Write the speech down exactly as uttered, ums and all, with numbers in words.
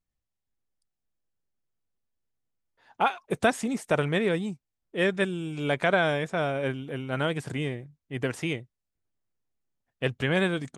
Ah, está Sinistar al medio allí. Es de la cara esa, el- el- la nave que se ríe y te persigue. El primer